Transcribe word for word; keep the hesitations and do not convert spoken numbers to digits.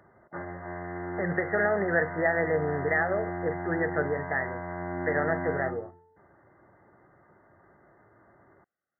Empezó en la Universidad de Leningrado estudios orientales, pero no se graduó.